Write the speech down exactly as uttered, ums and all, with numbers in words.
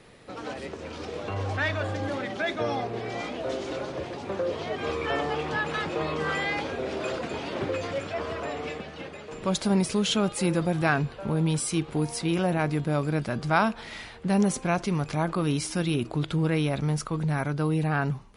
Prego signori, prego! Poštovani slušaoci, dobar dan. U emisiji Put svile Radio Beograda dva danas pratimo tragove istorije i kulture jermenskog naroda u Iranu.